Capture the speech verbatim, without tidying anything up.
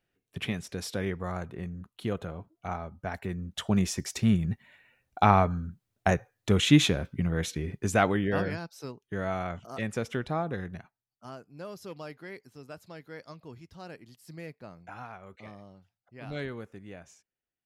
the chance to study abroad in Kyoto uh, back in twenty sixteen um, at Doshisha University. Is that where your oh, yeah, absolutely. your uh, uh, ancestor taught, or no? Uh, no, so my great so that's my great uncle. He taught at Ritsumeikan. Ah, okay. Uh, yeah. Familiar with it, yes.